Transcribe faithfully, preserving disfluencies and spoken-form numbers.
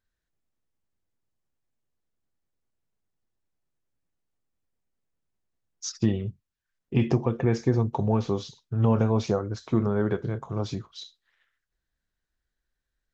Sí. ¿Y tú cuál crees que son como esos no negociables que uno debería tener con los hijos?